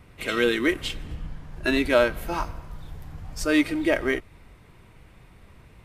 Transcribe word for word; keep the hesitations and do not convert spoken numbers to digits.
Get really rich. And you go, fuck, so you can get rich.